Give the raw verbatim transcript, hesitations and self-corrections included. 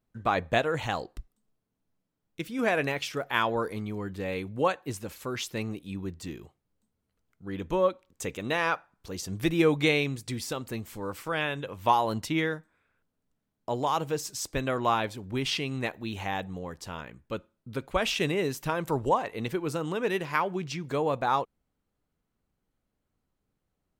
by BetterHelp. If you had an extra hour in your day, what is the first thing that you would do? Read a book, take a nap, play some video games, do something for a friend, volunteer. A lot of us spend our lives wishing that we had more time. But the question is, time for what? And if it was unlimited, how would you go about